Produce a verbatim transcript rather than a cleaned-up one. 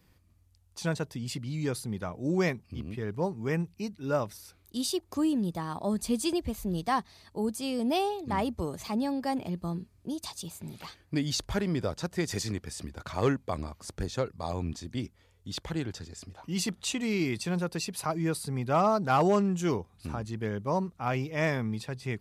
지난 차트 이십이 위였습니다. 오웬 이피 앨범 When It Loves. 이십구 위입니다. 어, 재진입했습니다. 오지은의 라이브 음. 사 년간 앨범이 차지했습니다. 네, 이십팔 위입니다. 차트에 재진입했습니다. 가을방학 스페셜 마음집이 이십팔 위를 차지했습니다. 이십칠 위 지난 차트 십사 위였습니다. 나원주 사 집 음. 앨범 I Am이 차지했고